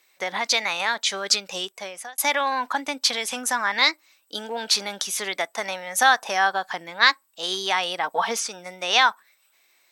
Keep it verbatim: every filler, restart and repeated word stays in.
하잖아요. 주어진 데이터에서 새로운 컨텐츠를 생성하는 인공지능 기술을 나타내면서 대화가 가능한 에이아이라고 할 수 있는데요.